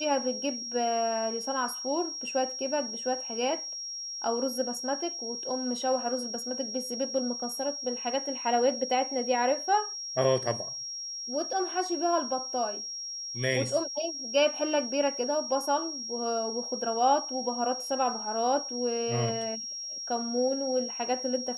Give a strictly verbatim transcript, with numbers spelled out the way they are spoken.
فيها بتجيب آه، لسان عصفور بشوية كبد بشوية حاجات، او رز بسمتك، وتقوم مشوح الرز البسمتك بالزبيب بالمكسرات بالحاجات الحلويات بتاعتنا دي عارفها. اه طبعا. وتقوم حاشي بيها البطاية. وتقوم ماشي. ايه جايب حلة كبيرة كده وبصل و- وخضروات وبهارات، سبع بهارات اه. وكمون والحاجات اللي انت